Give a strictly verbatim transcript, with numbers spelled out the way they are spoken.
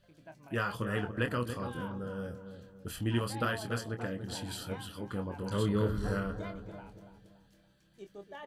Ja, gewoon een hele blackout gehad. En uh, mijn familie was tijdens de wedstrijd kijken, dus die hebben zich ook helemaal dood. Oh joh. Ja.